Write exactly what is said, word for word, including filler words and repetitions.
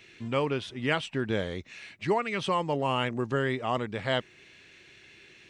notice yesterday. Joining us on the line, we're very honored to have